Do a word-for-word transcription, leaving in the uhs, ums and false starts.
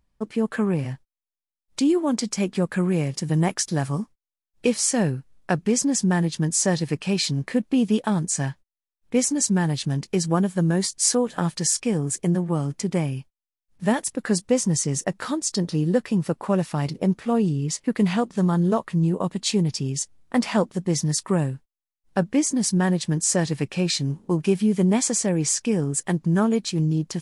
Help your career. Do you want to take your career to the next level? If so, a business management certification could be the answer. Business management is one of the most sought-after skills in the world today. That's because businesses are constantly looking for qualified employees who can help them unlock new opportunities and help the business grow. A business management certification will give you the necessary skills and knowledge you need to